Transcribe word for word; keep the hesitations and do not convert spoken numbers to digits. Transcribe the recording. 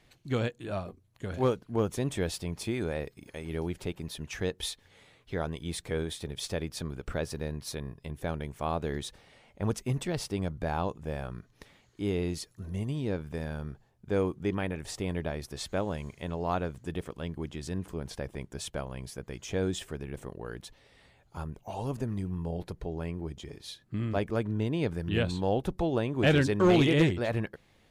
Go ahead. Uh, go ahead. Well, well, it's interesting too. Uh, you know, we've taken some trips here on the East Coast and have studied some of the presidents and, and founding fathers. And what's interesting about them is many of them, though they might not have standardized the spelling, and a lot of the different languages influenced, I think, the spellings that they chose for the different words. Um, all of them knew multiple languages. Mm. Like like many of them yes. knew multiple languages. At an and early age. It, at an,